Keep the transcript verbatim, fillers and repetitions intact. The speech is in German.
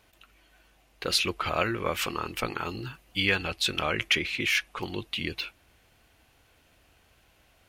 Das Lokal war von Anfang an eher national-tschechisch konnotiert.